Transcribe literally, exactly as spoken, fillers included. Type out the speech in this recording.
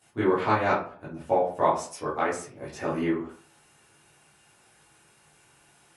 We were high up, and the fall frosts were icy, I tell you.